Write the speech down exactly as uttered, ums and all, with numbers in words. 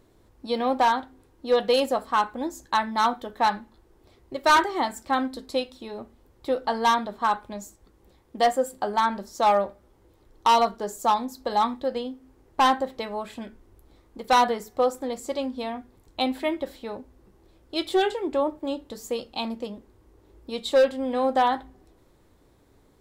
You know that your days of happiness are now to come. The Father has come to take you to a land of happiness. This is a land of sorrow. All of the songs belong to the path of devotion. The Father is personally sitting here in front of you. You children don't need to say anything. You children know that